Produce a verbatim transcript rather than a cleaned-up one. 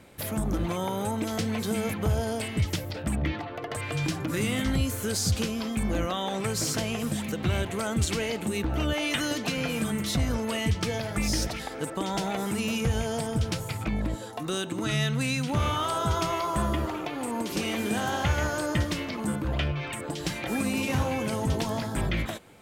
From the moment of birth, beneath the skin we're all the same. The blood runs red, we play the game until we're dust upon the earth. But when we walk in love,